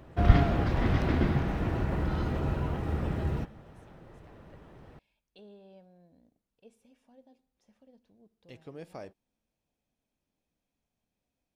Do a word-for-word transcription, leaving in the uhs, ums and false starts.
E, e sei fuori da, sei fuori da tutto. E come fai?